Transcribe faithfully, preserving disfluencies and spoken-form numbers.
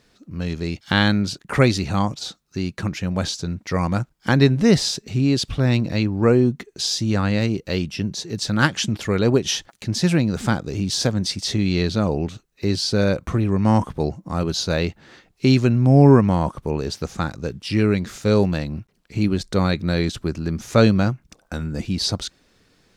movie, and Crazy Heart, the country and western drama. And in this, he is playing a rogue C I A agent. It's an action thriller, which, considering the fact that he's seventy-two years old, is uh, pretty remarkable, I would say. Even more remarkable is the fact that during filming, he was diagnosed with lymphoma, and he subsequently